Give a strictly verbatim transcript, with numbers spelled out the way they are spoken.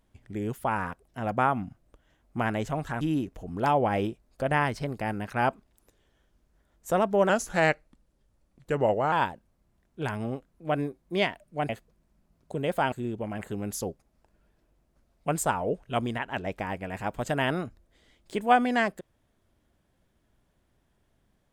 หรือฝากอัลบั้มมาในช่องทางที่ผมเล่าไว้ก็ได้เช่นกันนะครับสำหรับโบนัสแท็กจะบอกว่าหลังวันเนี่ยวันคุณได้ฟังคือประมาณคืนวันศุกร์วันเสาร์เรามีนัดอัดรายการกันแล้วครับเพราะฉะนั้นคิดว่าไม่น่า